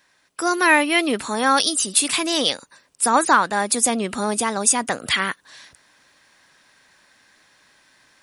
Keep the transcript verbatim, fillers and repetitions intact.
哥们儿约女朋友一起去看电影，早早的就在女朋友家楼下等他。